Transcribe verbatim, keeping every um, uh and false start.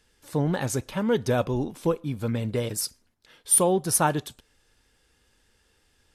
film as a camera double for Eva Mendes. Saul decided to